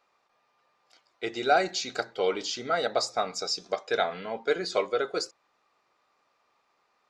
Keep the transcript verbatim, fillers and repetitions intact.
Ed i laici cattolici mai abbastanza si batteranno per risolvere questa